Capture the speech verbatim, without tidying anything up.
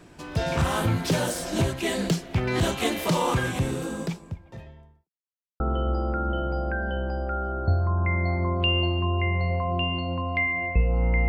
I'm just looking, looking for you.